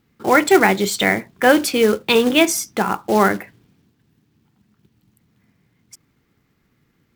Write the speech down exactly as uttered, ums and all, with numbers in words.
or to register, go to angus dot org.